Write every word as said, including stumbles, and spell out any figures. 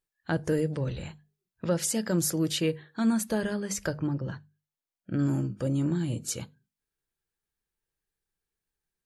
а то и более. Во всяком случае, она старалась как могла. Ну, понимаете.